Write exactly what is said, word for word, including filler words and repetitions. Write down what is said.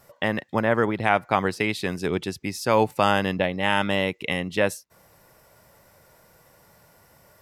And whenever we'd have conversations, it would just be so fun and dynamic and just